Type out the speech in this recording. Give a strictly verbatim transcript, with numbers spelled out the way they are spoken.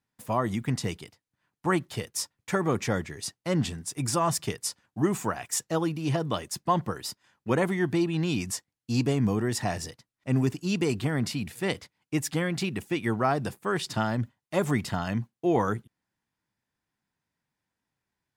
far you can take it. Brake kits, turbochargers, engines, exhaust kits, roof racks, L E D headlights, bumpers, whatever your baby needs, eBay Motors has it. And with eBay Guaranteed Fit, it's guaranteed to fit your ride the first time, every time, or